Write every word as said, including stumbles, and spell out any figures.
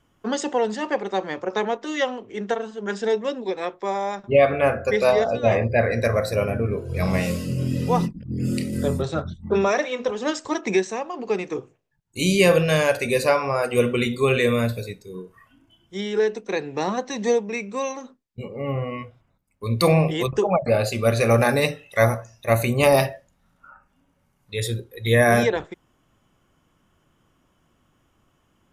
Sama siapa lawan siapa ya pertama ya? Pertama tuh yang Inter Barcelona duluan bukan apa? Ya benar, P S G tetap ya Arsenal. Inter Inter Barcelona dulu yang main. Wah, Inter Barcelona. Kemarin Inter Barcelona skor tiga sama bukan itu? Iya benar, tiga sama, jual beli gol ya Mas pas itu. Gila itu keren banget tuh jual beli gol. Mm-mm. Untung untung Itu aja si Barcelona nih, Ra- Rafinha ya. Dia sud- dia iya Raffi.